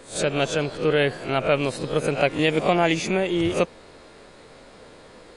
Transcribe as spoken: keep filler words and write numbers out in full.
przed meczem, których na pewno w stu procentach nie wykonaliśmy i